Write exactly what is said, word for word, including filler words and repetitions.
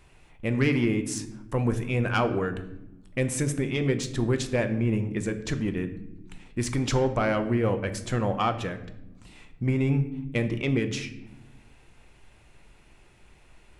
and radiates from within outward, and since the image to which that meaning is attributed is controlled by a real external object, meaning and image